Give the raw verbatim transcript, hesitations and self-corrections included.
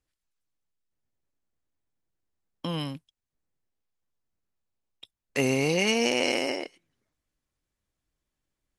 うん。ええ